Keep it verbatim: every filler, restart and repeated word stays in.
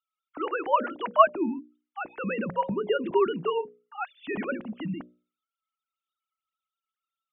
అరవై వారులతో పాటు అందమైన బహుమతి అందుకోవడంతో ఆశ్చర్యం అనిపించింది.